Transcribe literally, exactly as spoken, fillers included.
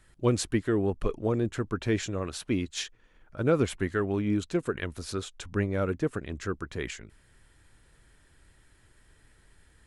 One speaker will put one interpretation on a speech. Another speaker will use different emphasis to bring out a different interpretation.